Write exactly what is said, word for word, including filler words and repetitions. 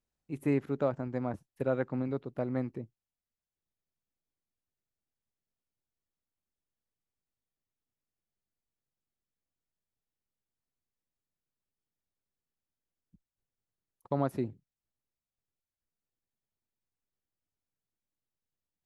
y se disfruta bastante más. Se la recomiendo totalmente. ¿Cómo así?